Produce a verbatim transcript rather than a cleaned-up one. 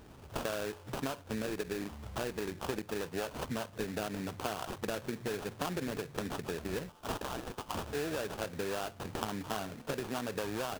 So it's not for me to be overly critical of what's not been done in the past, but I think there's a fundamental principle here. I always have the right to come home. That is one of the rights